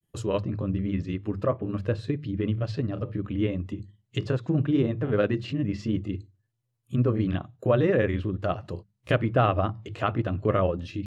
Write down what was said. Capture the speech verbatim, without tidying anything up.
su hosting condivisi, purtroppo uno stesso I P veniva assegnato a più clienti e ciascun cliente aveva decine di siti. Indovina qual era il risultato? Capitava, e capita ancora oggi,